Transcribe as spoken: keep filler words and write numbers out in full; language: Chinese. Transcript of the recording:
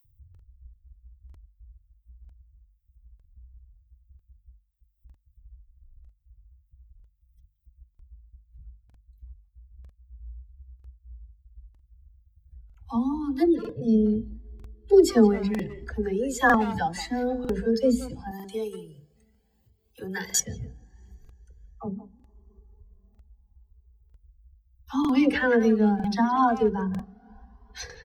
哦，那你你目前为止可能印象比较深或者说最喜欢的电影有哪些？哦，哦，我也看了那个哪吒二，对吧？